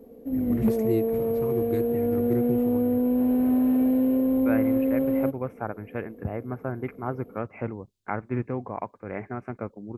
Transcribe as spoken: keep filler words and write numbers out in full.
منافس ليه؟ فصاحبه بجد يعني ربنا يكون في عونه. يعني مش لعيب بتحبه بس على بنشال، انت لعيب مثلا ليك معاه ذكريات حلوه، عارف دي اللي توجع اكتر. يعني احنا مثلا كجمهور